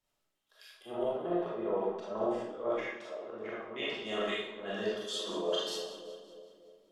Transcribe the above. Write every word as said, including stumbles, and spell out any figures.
Il movimento di lotta non fu però accettato dai giapponesi di Enrico Benedetto Sodworth.